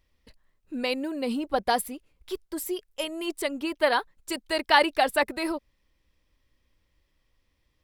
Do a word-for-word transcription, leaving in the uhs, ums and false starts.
ਮੈਨੂੰ ਨਹੀਂ ਪਤਾ ਸੀ ਕੀ ਤੁਸੀਂ ਇੰਨੀ ਚੰਗੀ ਤਰ੍ਹਾਂ ਚਿੱਤਰਕਾਰੀ ਕਰ ਸਕਦੇ ਹੋ!